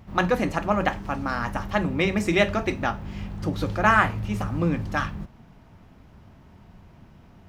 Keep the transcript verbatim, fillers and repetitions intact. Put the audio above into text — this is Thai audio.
มันก็เห็นชัดว่าเราดัดฟันมาจ้ะถ้าหนูไม่ไม่ซีเรียสก็ติดแบบถูกสุดก็ได้ที่ สามหมื่น จ้ะ